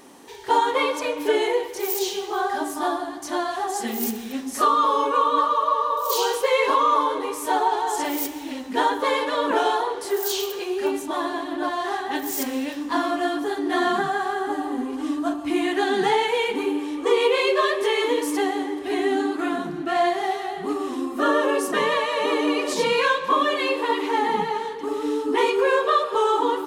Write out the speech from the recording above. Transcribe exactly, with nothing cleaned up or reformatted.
Gone eighteen fifty, she was a saying sorrow was the only sign. Nothing around to ease my mind, and saying out of the night appeared a lady leading a distant pilgrim band. First made she a pointing her hand, make room aboard